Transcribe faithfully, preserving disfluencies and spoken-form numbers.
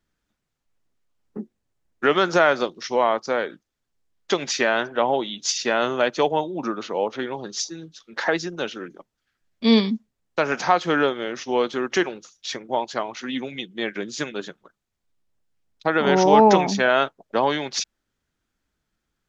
人们在怎么说啊，在挣钱，然后以钱来交换物质的时候，是一种很新、很开心的事情。嗯但是他却认为说，就是这种情况像是一种泯灭人性的行为。他认为说，挣哦钱，然后用钱